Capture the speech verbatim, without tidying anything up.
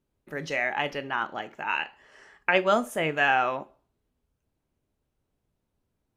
Bridger. I did not like that. I will say, though,